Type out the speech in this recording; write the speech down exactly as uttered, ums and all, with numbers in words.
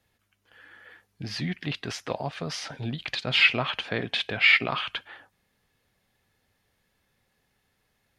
Südlich des Dorfes liegt das Schlachtfeld der Schlacht